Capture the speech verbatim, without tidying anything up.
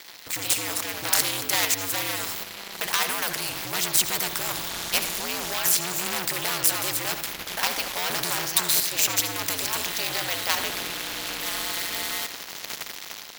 Vous voulez ouvrir un héritage de valeurs. But I don't agree. Moi, je ne suis pas d'accord. If we want, si nous voulons que l'Inde se développe, I think all of us have to changer de mentalité.